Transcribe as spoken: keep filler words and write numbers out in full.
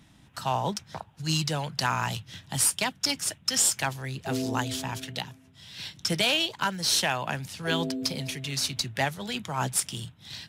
called We Don't Die, A Skeptic's Discovery of Life After Death. Today on the show, I'm thrilled to introduce you to Beverly Brodsky,